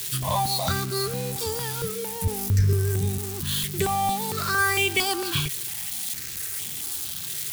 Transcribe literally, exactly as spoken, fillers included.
Phố ấm yêu thương đó ai đem